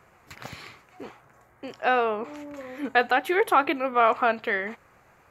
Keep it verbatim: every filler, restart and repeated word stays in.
Oh, I thought you were talking about Hunter.